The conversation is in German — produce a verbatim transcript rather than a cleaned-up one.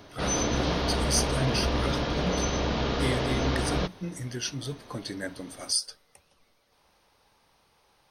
Brahmant ist eine Sprachbund, der den gesamten indischen Subkontinent umfasst.